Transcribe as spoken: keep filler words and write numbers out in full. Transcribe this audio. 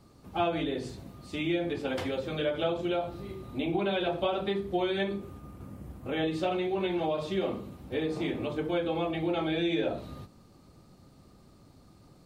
hábiles siguientes a la activación de la cláusula, ninguna de las partes pueden realizar ninguna innovación, es decir, no se puede tomar ninguna medida